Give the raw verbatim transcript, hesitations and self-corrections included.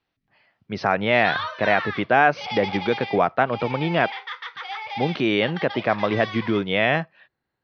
Misalnya, kreativitas dan juga kekuatan untuk mengingat. Mungkin ketika melihat judulnya,